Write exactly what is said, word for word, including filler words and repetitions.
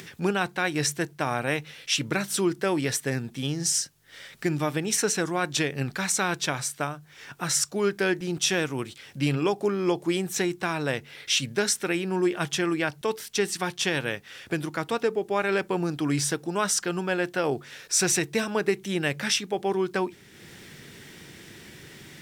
mâna ta este tare și brațul tău este întins, când va veni să se roage în casa aceasta, ascultă-l din ceruri, din locul locuinței tale și dă străinului aceluia tot ce-ți va cere, pentru ca toate popoarele pământului să cunoască numele tău, să se teamă de tine ca și poporul tău